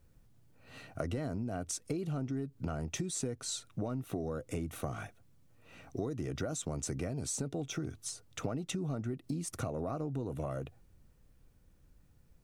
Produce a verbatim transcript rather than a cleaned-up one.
Again, that's eight hundred, nine two six, one four eight five. Or the address once again is Simple Truths, twenty-two hundred East Colorado Boulevard,